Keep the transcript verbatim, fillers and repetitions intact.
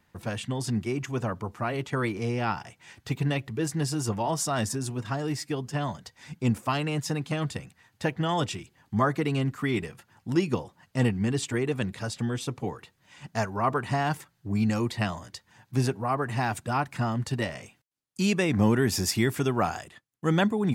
Professionals engage with our proprietary A I to connect businesses of all sizes with highly skilled talent in finance and accounting, technology, marketing and creative, legal, and administrative and customer support. At Robert Half, we know talent. Visit robert half dot com today. eBay Motors is here for the ride. Remember when you